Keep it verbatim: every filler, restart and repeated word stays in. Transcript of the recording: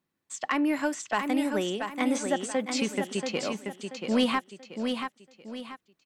I'm your host, Bethany Lee, and this is episode two fifty-two. We have, we have, we have.